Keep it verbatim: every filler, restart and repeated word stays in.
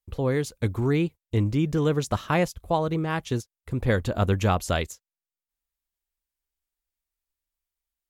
Employers agree Indeed delivers the highest quality matches compared to other job sites.